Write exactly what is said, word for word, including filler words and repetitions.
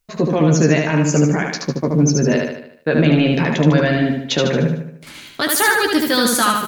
problems with it and some practical problems with it, but mainly impact on women and children. Let's start with the philosophical